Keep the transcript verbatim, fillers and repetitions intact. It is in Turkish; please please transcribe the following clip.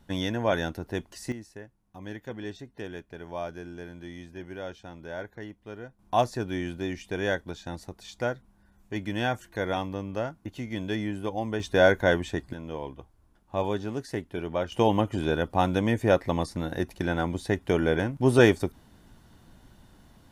Yeni varyanta tepkisi ise Amerika Birleşik Devletleri vadelilerinde yüzde biri aşan değer kayıpları, Asya'da yüzde üçlere yaklaşan satışlar ve Güney Afrika randında iki günde yüzde on beş değer kaybı şeklinde oldu. Havacılık sektörü başta olmak üzere pandemi fiyatlamasına etkilenen bu sektörlerin bu zayıflık